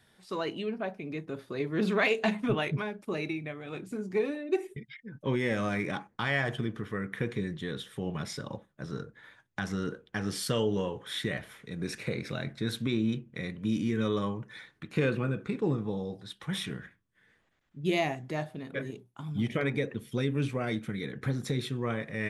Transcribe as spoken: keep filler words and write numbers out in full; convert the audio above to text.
So like even if I can get the flavors right, I feel like my plating never looks as good. Oh yeah, like I, I actually prefer cooking just for myself as a as a as a solo chef in this case, like just me and me eating alone. Because when the people involved, there's pressure. Yeah, Yeah. definitely. Oh You're my trying to God. get the flavors right, you're trying to get the presentation right,